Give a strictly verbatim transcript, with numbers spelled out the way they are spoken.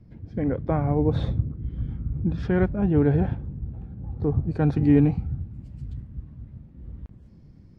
Saya nggak tahu bos, diseret aja udah ya. Tuh ikan segini.